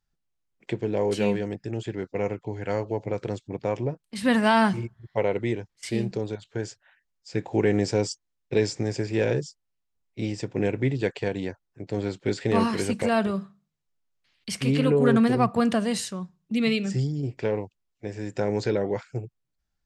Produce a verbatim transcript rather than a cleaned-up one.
que pues la olla Sí, obviamente nos sirve para recoger agua, para transportarla es verdad. y para hervir, ¿sí? Sí. Entonces pues se cubren esas tres necesidades y se pone a hervir y ya quedaría. Entonces pues genial Ah, por esa sí, parte. claro. Es que qué Y lo locura, no me otro, daba cuenta de eso. Dime, dime. sí, claro, necesitábamos el agua.